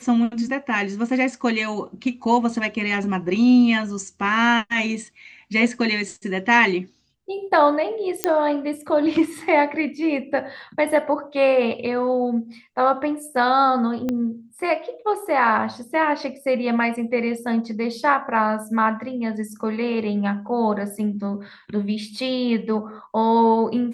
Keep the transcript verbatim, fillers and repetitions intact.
são muitos detalhes. Você já escolheu que cor você vai querer as madrinhas, os pais? Já escolheu esse detalhe? Então, nem isso eu ainda escolhi, você acredita? Mas é porque eu estava pensando em... O que que você acha? Você acha que seria mais interessante deixar para as madrinhas escolherem a cor, assim, do, do vestido? Ou